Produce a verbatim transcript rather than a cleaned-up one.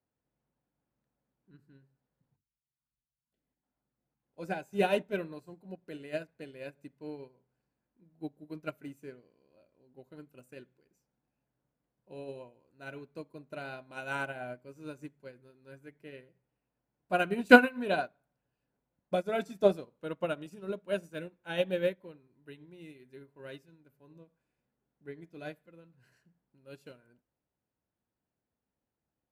Ujú. O sea, sí hay, pero no son como peleas, peleas tipo Goku contra Freezer o, o Goku contra Cell, pues. O Naruto contra Madara, cosas así, pues. No, no es de que. Para mí, un shonen, mira, va a sonar chistoso, pero para mí, si no le puedes hacer un A M V con Bring Me the Horizon de fondo, Bring Me to Life, perdón, no es shonen.